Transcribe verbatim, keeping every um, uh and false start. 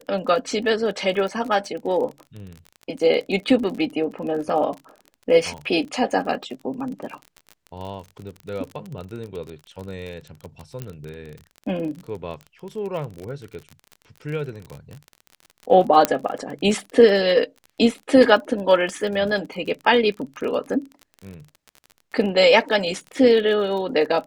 그러니까 집에서 재료 사가지고 음. 이제 유튜브 비디오 보면서 레시피 어. 찾아가지고 만들어. 아, 근데 내가 빵 만드는 거 나도 전에 잠깐 봤었는데 응. 그거 막 효소랑 뭐 해서 이렇게 좀 부풀려야 되는 거 아니야? 어, 맞아, 맞아. 이스트, 이스트 같은 거를 쓰면은 되게 빨리 부풀거든? 응. 근데 약간 이스트로 내가